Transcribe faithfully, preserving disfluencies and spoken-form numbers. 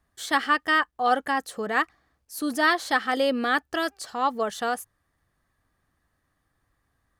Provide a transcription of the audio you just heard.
शाहका अर्का छोरा सुजा शाहले मात्र छ वर्ष